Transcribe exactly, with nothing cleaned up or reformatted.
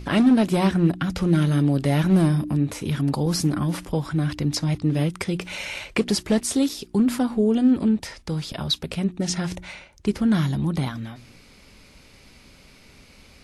hundert Jahren atonaler Moderne und ihrem großen Aufbruch nach dem Zweiten Weltkrieg gibt es plötzlich unverhohlen und durchaus bekenntnishaft die tonale Moderne.